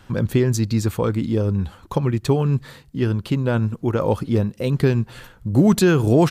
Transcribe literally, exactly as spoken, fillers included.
Empfehlen Sie diese Folge Ihren Kommilitonen, Ihren Kindern oder auch Ihren Enkeln. Gute Rohstoffe